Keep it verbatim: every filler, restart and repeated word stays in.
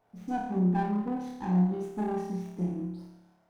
Fes-me apuntant-vos a la llista d'assistents.